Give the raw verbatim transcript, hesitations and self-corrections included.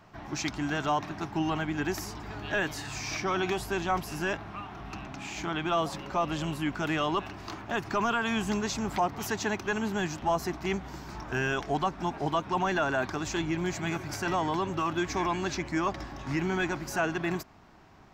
Bu şekilde rahatlıkla kullanabiliriz. Evet, şöyle göstereceğim size. Şöyle birazcık kadrajımızı yukarıya alıp. Evet, kamera arayüzünde şimdi farklı seçeneklerimiz mevcut. Bahsettiğim e, odak odaklama ile alakalı. Şöyle yirmi üç megapikseli alalım. dörde üç oranına çekiyor. yirmi megapikselde benim